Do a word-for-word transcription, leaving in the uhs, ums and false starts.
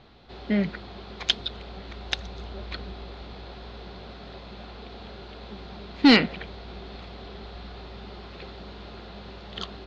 مم. هم.